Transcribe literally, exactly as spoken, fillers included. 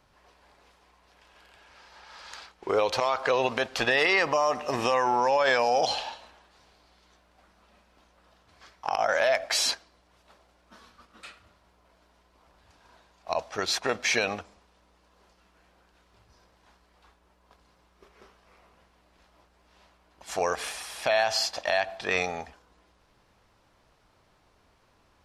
We'll talk a little bit today about the Royal R X, a prescription for fast-acting